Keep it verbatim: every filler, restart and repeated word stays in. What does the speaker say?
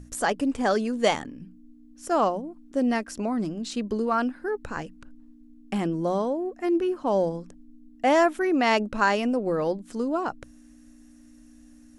Perhaps I can tell you then." So the next morning she blew on her pipe, and lo and behold, every magpie in the world flew up.